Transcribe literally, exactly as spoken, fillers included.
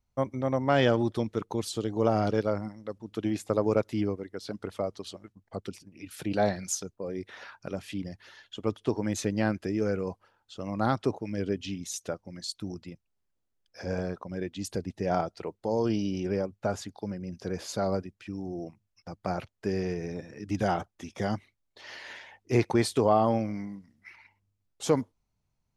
Non, non ho mai avuto un percorso regolare la, dal punto di vista lavorativo, perché ho sempre fatto, so, fatto il, il freelance, poi alla fine, soprattutto come insegnante, io ero, sono nato come regista, come studi, eh, come regista di teatro, poi in realtà siccome mi interessava di più la parte didattica, e questo ha un... Insomma,